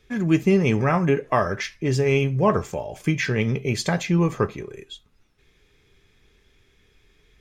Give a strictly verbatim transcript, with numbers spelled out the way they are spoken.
Within a rounded arch is a waterfall featuring a statue of Hercules.